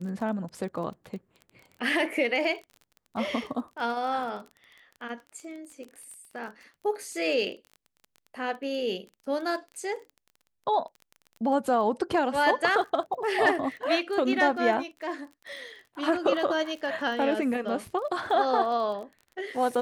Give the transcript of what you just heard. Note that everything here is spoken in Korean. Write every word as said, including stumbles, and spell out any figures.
없는 사람은 없을 것 같아. 아, 그래? 어, 아침 식사. 혹시 답이 도너츠? 어, 맞아. 어떻게 알았어? 맞아? 미국이라고 정답이야. 하니까, 미국이라고 하니까 감이 바로 왔어. 생각났어? 어, 어. 맞아.